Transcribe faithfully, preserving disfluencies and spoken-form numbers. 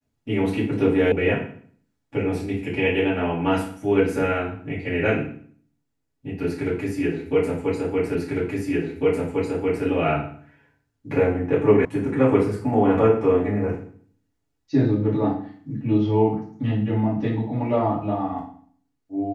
Digamos que hipertrofia vea, pero no significa que haya ganado más fuerza en general. Entonces creo que sí es fuerza, fuerza, fuerza. Entonces creo que sí es fuerza, fuerza, fuerza lo da realmente a progreso. Siento que la fuerza es como buena para todo en general. Sí, eso es verdad. Incluso eh, yo mantengo como la, la